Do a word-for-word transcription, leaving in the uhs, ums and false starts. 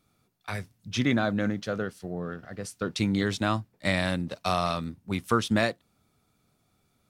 I Judy and I have known each other for, I guess, thirteen years now. And um, we first met